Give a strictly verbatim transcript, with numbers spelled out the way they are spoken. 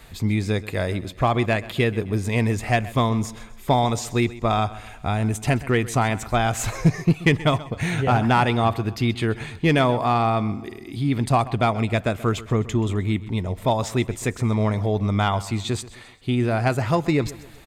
his music. Uh, he was probably that kid that was in his headphones falling asleep uh, uh, in his tenth grade science class, you know, yeah. uh, nodding off to the teacher. You know, um, he even talked about when he got that first Pro Tools where he'd, you know, fall asleep at six in the morning holding the mouse. He's just, he uh, has a healthy obsession